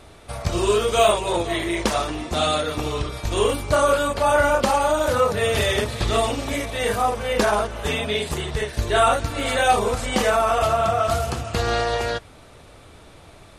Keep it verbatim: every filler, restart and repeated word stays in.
দুর্গম গিরিকান্তার মূল দুস্তর পারাবার হে লঙ্ঘিতে হবে রাত্রি নিশীতে যাত্রীরা হুঁশিয়ার।